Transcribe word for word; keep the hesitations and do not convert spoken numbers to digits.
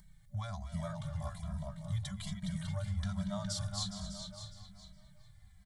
Well, you do keep me running down the nonsense.